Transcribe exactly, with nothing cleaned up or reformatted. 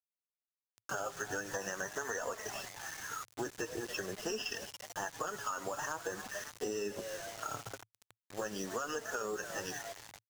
uh, for doing dynamic memory allocation. With this instrumentation, at runtime, what happens is uh, when you run the code and you